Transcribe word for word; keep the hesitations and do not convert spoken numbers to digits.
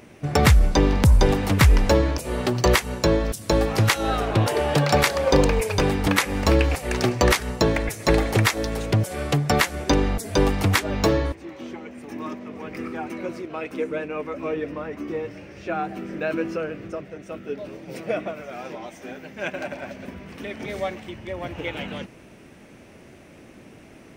Because you might get ran over or you might get shot. Never turn something something. I don't know, I lost it. Keep one, keep one, kid, I got